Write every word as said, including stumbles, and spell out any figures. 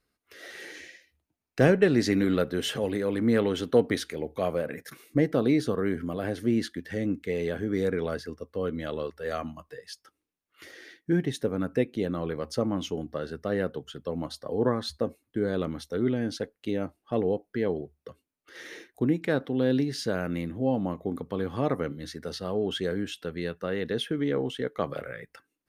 Täydellisin yllätys oli, oli mieluisat opiskelukaverit. Meitä oli iso ryhmä, lähes viisikymmentä henkeä ja hyvin erilaisilta toimialoilta ja ammateista. Yhdistävänä tekijänä olivat samansuuntaiset ajatukset omasta urasta, työelämästä yleensäkin ja halu oppia uutta. Kun ikää tulee lisää, niin huomaa kuinka paljon harvemmin sitä saa uusia ystäviä tai edes hyviä uusia kavereita.